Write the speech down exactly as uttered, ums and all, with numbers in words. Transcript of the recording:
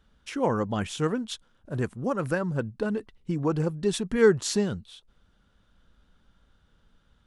sure of my servants, and if one of them had done it, he would have disappeared since."